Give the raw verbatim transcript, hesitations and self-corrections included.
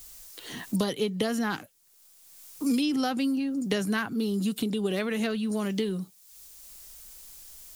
But it does not, me loving you does not mean you can do whatever the hell you want to do